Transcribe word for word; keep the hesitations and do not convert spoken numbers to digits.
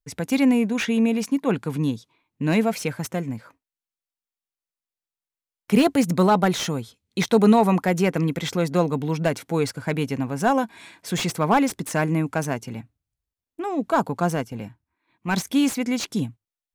То есть потерянные души имелись не только в ней, но и во всех остальных. Крепость была большой, и чтобы новым кадетам не пришлось долго блуждать в поисках обеденного зала, существовали специальные указатели. Ну, как указатели? Морские светлячки.